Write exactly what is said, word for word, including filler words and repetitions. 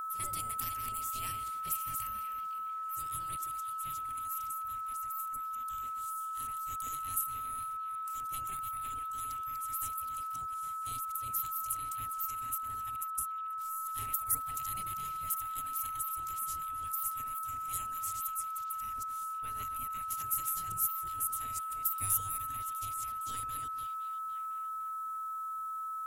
Ending the campaign next year is the best idea. So in my first conversation with us, it's the best of the year now. So I asked the campaign group for any of the younger society people, aged between fifteen and twenty-five and eleven. I was open to anybody who's got any sort of condition who wants to kind of campaign on this, whether it be about transitions, school, or education, employment.